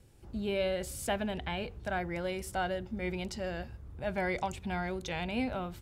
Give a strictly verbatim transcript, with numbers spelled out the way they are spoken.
Year seven and eight that I really started moving into a very entrepreneurial journey of